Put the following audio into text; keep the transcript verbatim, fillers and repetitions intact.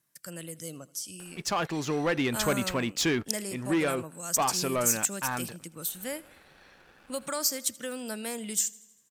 Нали, да имат и titles already in twenty twenty-two нали, in Rio, Barcelona and гласове. Въпросът е, че примерно на мен лично